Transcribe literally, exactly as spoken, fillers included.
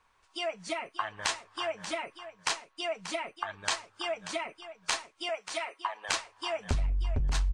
You're a jerk. I know. You're a jerk. You're a jerk. You're a jerk. I know. You're a jerk. You're a jerk. You're a jerk. I know. You're a jerk. You're a jerk.